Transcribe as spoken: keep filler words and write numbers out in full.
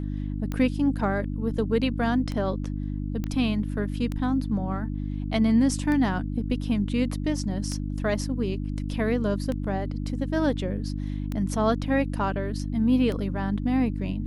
a creaking cart with a witty brown tilt, obtained for a few pounds more, and in this turnout it became Jude's business, thrice a week, to carry loaves of bread to the villagers and solitary cotters immediately round Marygreen.